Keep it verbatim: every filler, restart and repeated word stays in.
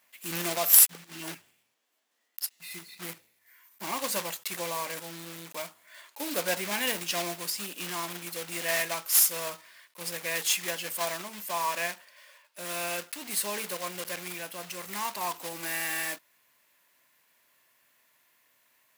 innovazione. Sì, sì, sì. Ma una cosa particolare comunque. Comunque per rimanere, diciamo così, in ambito di relax, eh, cose che ci piace fare o non fare, eh, tu di solito quando termini la tua giornata come